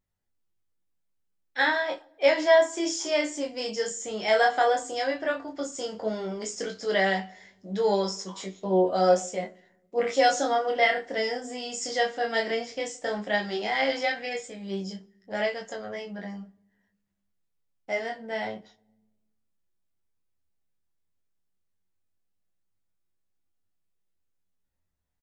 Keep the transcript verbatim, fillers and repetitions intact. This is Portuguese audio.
Ai, eu já assisti esse vídeo sim. Ela fala assim: "Eu me preocupo sim com estrutura do osso, tipo, óssea, porque eu sou uma mulher trans e isso já foi uma grande questão pra mim". Ah, eu já vi esse vídeo, agora que eu tô me lembrando. É verdade.